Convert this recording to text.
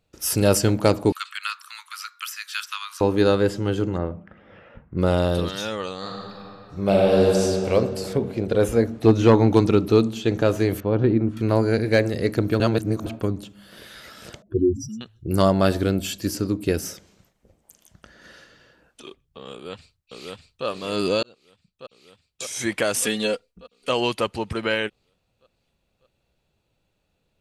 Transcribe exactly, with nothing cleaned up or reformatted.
Sonhassem um bocado com o campeonato, com uma coisa que parecia que já estava resolvida à décima jornada. Também Mas, é verdade. mas pronto, o que interessa é que todos jogam contra todos, em casa e em fora, e no final ga- ganha, é campeão, realmente nem com os pontos. Por isso, Uhum. não há mais grande justiça do que essa. Tô a ver, a ver. Pá, mas olha, fica assim a, a luta pelo primeiro.